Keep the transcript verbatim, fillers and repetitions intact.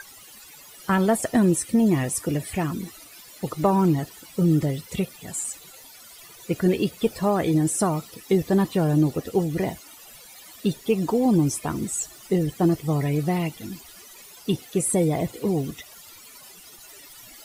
Allas önskningar skulle fram och barnet undertryckas. Det kunde icke ta i en sak utan att göra något orätt, icke gå någonstans utan att vara i vägen, icke säga ett ord